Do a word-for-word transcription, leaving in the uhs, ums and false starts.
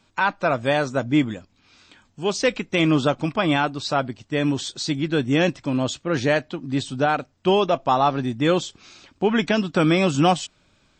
através da Bíblia. Você que tem nos acompanhado sabe que temos seguido adiante com o nosso projeto de estudar toda a Palavra de Deus, publicando também os nossos